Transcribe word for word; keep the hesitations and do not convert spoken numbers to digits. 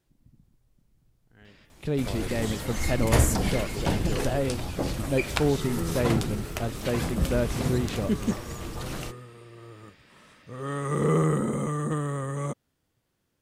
Clean sheet game is from ten or eleven shots. Day makes fourteen saves and has facing thirty-three shots.